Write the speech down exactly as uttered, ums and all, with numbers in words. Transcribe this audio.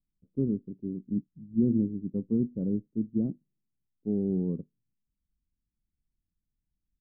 cosas, porque Dios necesita aprovechar esto ya por,